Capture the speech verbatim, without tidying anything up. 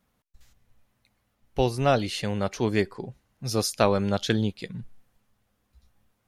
"Poznali się na człowieku: zostałem naczelnikiem."